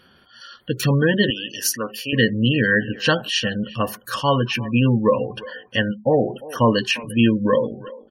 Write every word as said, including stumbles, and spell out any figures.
The community is located near the junction of College View Road and Old College View Road.